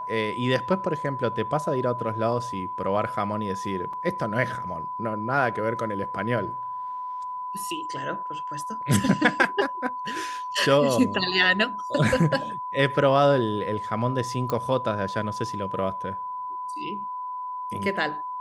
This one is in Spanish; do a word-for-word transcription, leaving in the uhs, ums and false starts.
Eh, y después, por ejemplo, te pasa de ir a otros lados y probar jamón y decir, esto no es jamón, no nada que ver con el español. Sí, claro, por supuesto. Yo es italiano. He probado el, el jamón de cinco jotas de allá, no sé si lo probaste. Sí. ¿Y qué tal?